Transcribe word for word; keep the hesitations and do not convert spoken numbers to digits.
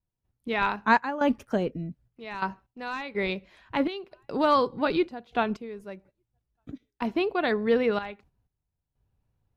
Yeah. I, I liked Clayton. Yeah. No, I agree. I think, well, what you touched on too is like, I think what I really liked